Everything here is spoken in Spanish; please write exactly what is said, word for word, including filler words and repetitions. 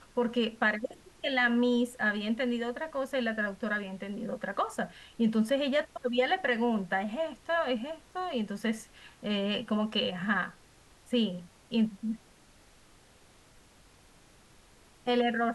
porque parece que la Miss había entendido otra cosa y la traductora había entendido otra cosa. Y entonces ella todavía le pregunta, ¿es esto? ¿Es esto? Y entonces, eh, como que, ajá, sí. Y el error